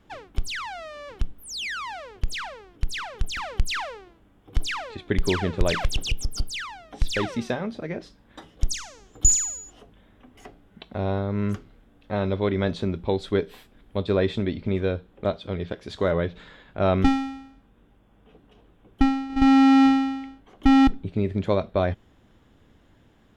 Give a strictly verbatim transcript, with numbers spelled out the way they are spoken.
Which is pretty cool if you're into like spacey sounds, I guess. Um, and I've already mentioned the pulse width modulation, but you can either, that only affects the square wave. Um, you can either control that by